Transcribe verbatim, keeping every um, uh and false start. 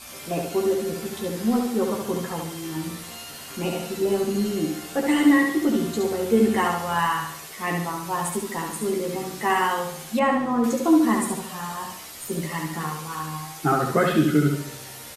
แม่พูดเรื่องที่เข้มงวดเกี่ยวกับคนเข้าเมืองในอาทิตย์แล้วนี้ประธานาธิบดีโจไบเดนกล่าวว่าท่านหวังว่าซึ่งการช่วยเหลือดังกล่าวอย่างน้อยจะต้องผ่านสภาซึ่งท่านกล่าวว่า Now the question for